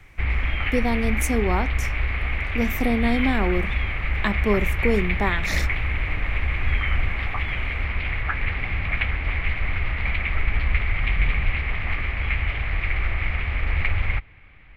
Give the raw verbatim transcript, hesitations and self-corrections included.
Bydd angen tywod, lythrennau mawr a bwrdd gwyn bach.